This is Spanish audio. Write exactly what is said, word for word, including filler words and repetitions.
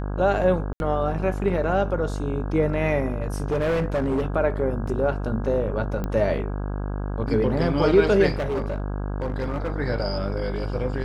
La- eh, no es refrigerada, pero sí tiene, sí tiene ventanillas para que ventile bastante, bastante aire. Porque ¿Y por vienen qué en no es pollitos y en refri- por, cajitas. por qué no es refrigerada? Debería ser refrigerada.